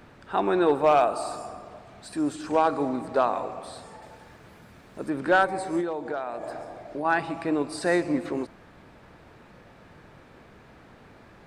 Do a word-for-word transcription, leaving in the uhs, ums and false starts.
How many of us still struggle with doubts? That if God is real God, why He cannot save me from